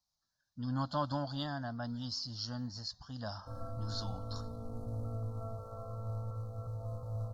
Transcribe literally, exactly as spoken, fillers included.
Nous n'entendons rien à manier ces jeunes esprits-là, nous autres.